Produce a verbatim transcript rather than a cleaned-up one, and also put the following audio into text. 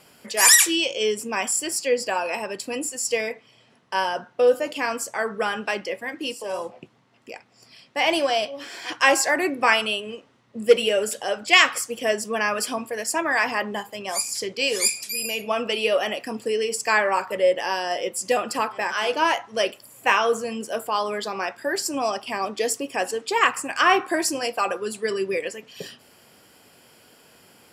Jaxie is my sister's dog. I have a twin sister. Uh, both accounts are run by different people. So, yeah. But anyway, I started Vining videos of Jax because when I was home for the summer, I had nothing else to do. We made one video and it completely skyrocketed. Uh, it's Don't Talk Back. I got like thousands of followers on my personal account just because of Jax, and I personally thought it was really weird. I was like,